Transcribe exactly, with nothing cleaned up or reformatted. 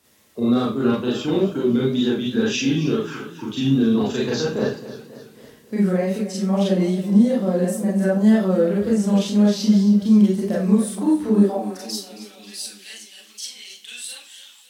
On a un peu l'impression que même vis-à-vis de la Chine, Poutine n'en fait qu'à sa tête. Oui, voilà, effectivement, j'allais y venir. La semaine dernière, le président chinois Xi Jinping était à Moscou pour y rencontrer son homologue Vladimir Poutine et les deux hommes